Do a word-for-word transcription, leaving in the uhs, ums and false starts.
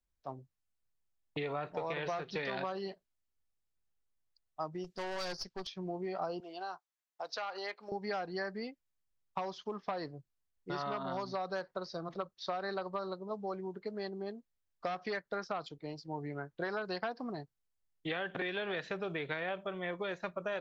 तुम। ये बात तो और खैर सच बाकी है तो यार। भाई अभी तो ऐसी कुछ मूवी आई नहीं है ना। अच्छा, एक मूवी आ रही है अभी, हाउसफुल फाइव। इसमें बहुत हाँ ज्यादा एक्टर्स हैं, मतलब सारे लगभग लगभग बॉलीवुड के मेन मेन काफी एक्टर्स आ चुके हैं इस मूवी में। ट्रेलर देखा है तुमने? यार ट्रेलर वैसे तो देखा है यार, पर मेरे को ऐसा पता है